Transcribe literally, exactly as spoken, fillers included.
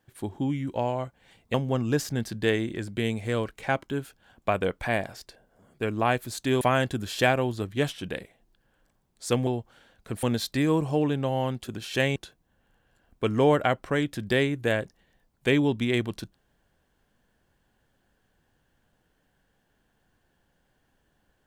for who you are. Everyone listening today is being held captive by their past. Their life is still confined to the shadows of yesterday. Some will confine is still holding on to the shame. But Lord, I pray today that they will be able to